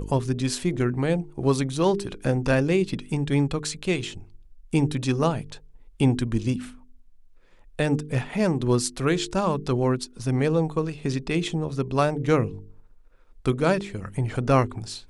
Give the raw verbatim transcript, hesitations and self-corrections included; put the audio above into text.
of the disfigured man was exalted and dilated into intoxication, into delight, into belief. And a hand was stretched out towards the melancholy hesitation of the blind girl, to guide her in her darkness.